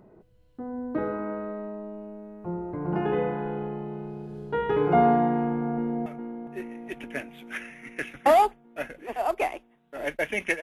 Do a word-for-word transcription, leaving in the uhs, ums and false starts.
It, it depends. Oh, okay. I, I think that